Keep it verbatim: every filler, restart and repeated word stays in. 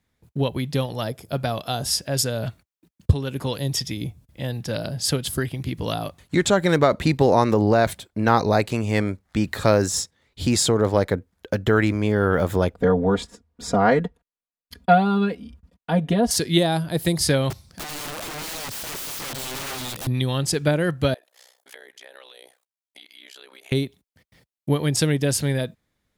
what we don't like about us as a political entity. And uh, so it's freaking people out. You're talking about people on the left not liking him because he's sort of like a, a dirty mirror of like their worst side? Um, I guess. So, yeah, I think so. Nuance it better, but very generally, usually we hate when, when somebody does something that